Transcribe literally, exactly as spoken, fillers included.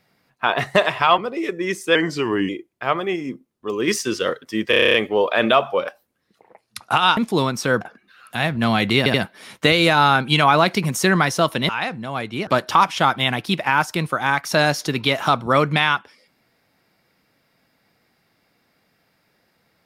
How, how many of these things are we? How many releases are do you think we'll end up with? Ah, uh, influencer. I have no idea. Yeah. They, um, you know, I like to consider myself an. I have no idea. But Top Shot, man, I keep asking for access to the GitHub roadmap.